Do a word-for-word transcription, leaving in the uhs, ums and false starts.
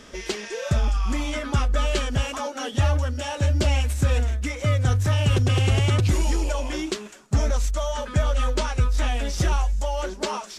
Me and my band, man, on a yacht with Marilyn Manson, getting a tan, man. You know me, with a skull belt and white chain. Sharp boys rock.